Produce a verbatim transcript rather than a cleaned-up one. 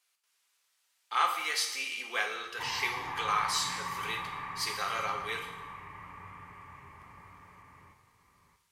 A fues di i weld y lliw glas hyfryd sydd ar yr awyr?